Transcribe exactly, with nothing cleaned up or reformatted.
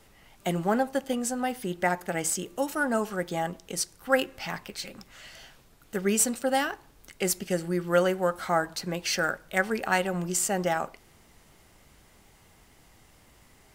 And one of the things in my feedback that I see over and over again is great packaging. The reason for that is because we really work hard to make sure every item we send out